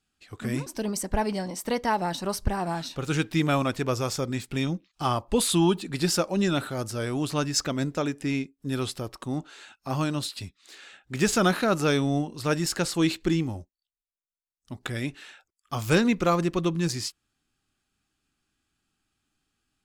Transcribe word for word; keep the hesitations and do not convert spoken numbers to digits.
Okay. S ktorými sa pravidelne stretávaš, rozprávaš. Pretože tí majú na teba zásadný vplyv. A posúď, kde sa oni nachádzajú z hľadiska mentality, nedostatku a hojnosti. Kde sa nachádzajú z hľadiska svojich príjmov. Okay. A veľmi pravdepodobne zistí,